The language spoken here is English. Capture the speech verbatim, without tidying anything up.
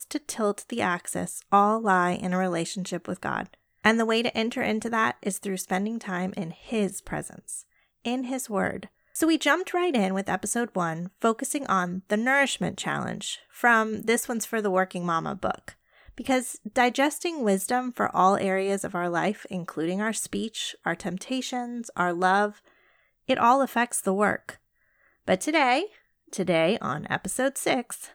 to tilt the axis all lie in a relationship with God. And the way to enter into that is through spending time in His presence, in His Word. So we jumped right in with episode one, focusing on the nourishment challenge from This One's for the Working Mama book. Because digesting wisdom for all areas of our life, including our speech, our temptations, our love, it all affects the work. But today, today on episode six,